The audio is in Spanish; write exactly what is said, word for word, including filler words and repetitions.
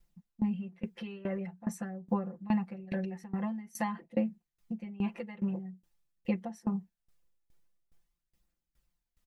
Me dijiste que habías pasado por, bueno, que la relación era un desastre y tenías que terminar. ¿Qué pasó?